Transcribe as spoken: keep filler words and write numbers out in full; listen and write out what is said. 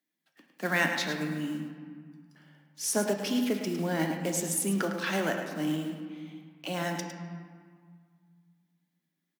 The rancher, we mean. So the P fifty-one is a single pilot plane, and